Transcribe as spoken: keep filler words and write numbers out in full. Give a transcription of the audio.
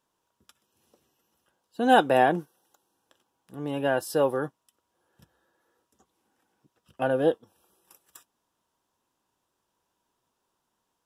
So not bad. I mean, I got a silver out of it.